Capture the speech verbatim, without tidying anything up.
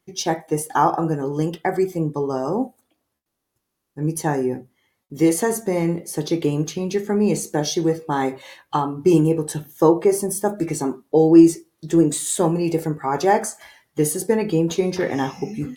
check this out. I'm going to link everything below. Let me tell you, this has been such a game changer for me, especially with my um, being able to focus and stuff, because I'm always doing so many different projects. This has been a game changer, and I hope you